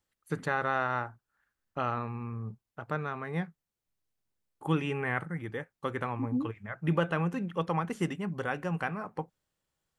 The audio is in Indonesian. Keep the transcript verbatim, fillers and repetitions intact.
secara em, apa namanya kuliner gitu ya. Kalau kita ngomongin Mhm. kuliner di Batam itu otomatis jadinya beragam karena pe-